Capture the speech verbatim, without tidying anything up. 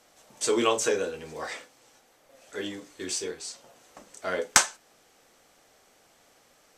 So we don't say that anymore. Are you, you're serious? Alright.